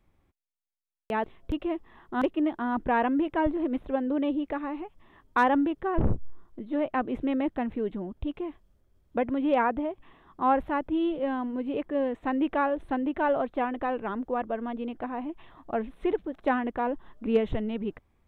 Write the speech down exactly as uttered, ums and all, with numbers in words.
याद, ठीक है। लेकिन प्रारंभिक काल जो है मिश्रबंधु ने ही कहा है, आरंभिक काल जो है अब इसमें मैं कंफ्यूज हूँ, ठीक है, बट मुझे याद है। और साथ ही आ, मुझे एक संधिकाल संधिकाल और चारणकाल रामकुमार वर्मा जी ने कहा है, और सिर्फ चारणकाल ग्रियर्सन ने भी